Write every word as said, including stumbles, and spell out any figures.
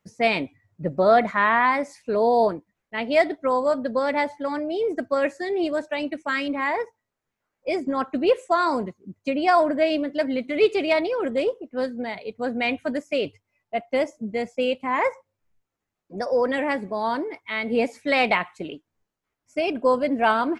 send. The bird has flown. Now here the proverb, the bird has flown, means the person he was trying to find has, is not to be found. Chidiya ud gayi, matlab literally chidiya nahi ud gayi. It was, it was meant for the Seth. That is, the Seth has, the owner has gone and he has fled actually. Seth Govind Ram